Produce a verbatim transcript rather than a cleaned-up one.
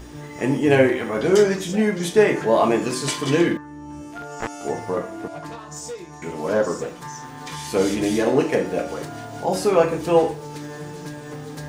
And you know, you're like, oh, it's a noob mistake. Well, I mean, this is for noob. Or for, for or whatever, but so you know, you gotta look at it that way. Also, I can feel